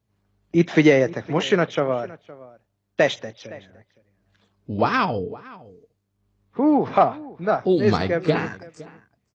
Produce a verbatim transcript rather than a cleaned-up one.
Itt figyeljetek, most jön a csavar. Testet cserélnek. Wow! Húha! Na, oh my God!